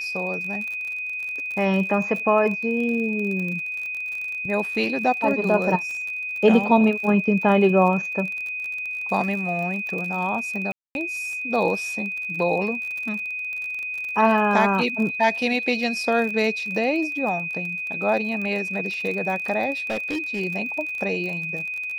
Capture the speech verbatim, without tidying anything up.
pessoas, né? É, então você pode, Meu filho dá por pode dobrar. duas. Ele Então, come muito, então ele gosta. come muito. Nossa, ainda mais doce, bolo. Hum. Tá A, aqui, tá aqui me pedindo sorvete desde ontem. Agorinha mesmo ele chega da creche, vai pedir. Nem comprei ainda.